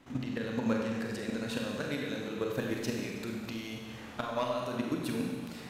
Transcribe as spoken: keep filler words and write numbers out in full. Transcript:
di dalam pembagian kerja internasional tadi dalam global value chain itu di awal atau di ujung,